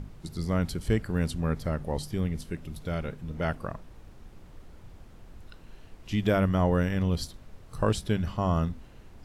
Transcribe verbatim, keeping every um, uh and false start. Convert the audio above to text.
is designed to fake a ransomware attack while stealing its victim's data in the background. G-Data malware analyst Karsten Hahn